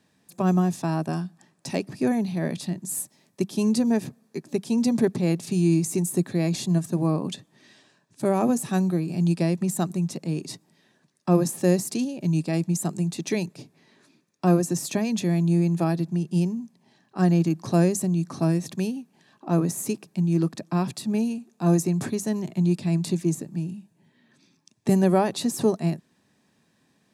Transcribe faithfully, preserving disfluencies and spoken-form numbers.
by my Father, take your inheritance, the kingdom of the kingdom prepared for you since the creation of the world. For I was hungry, and you gave me something to eat. I was thirsty, and you gave me something to drink. I was a stranger, and you invited me in. I needed clothes, and you clothed me. I was sick, and you looked after me. I was in prison, and you came to visit me. Then the righteous will answer,